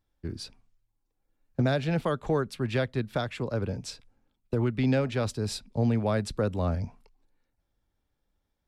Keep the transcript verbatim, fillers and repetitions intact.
Imagine if our courts rejected factual evidence. There would be no justice, only widespread lying.